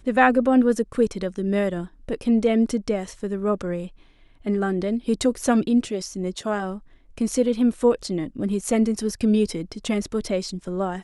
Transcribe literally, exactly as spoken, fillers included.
The vagabond was acquitted of the murder, but condemned to death for the robbery, and London, who took some interest in the trial, considered him fortunate when his sentence was commuted to transportation for life.